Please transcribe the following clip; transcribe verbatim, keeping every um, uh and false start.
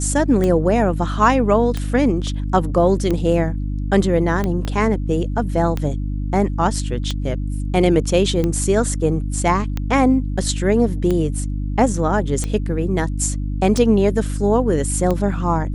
suddenly aware of a high-rolled fringe of golden hair under a nodding canopy of velvet and ostrich tips, an imitation sealskin sack, and a string of beads as large as hickory nuts, ending near the floor with a silver heart.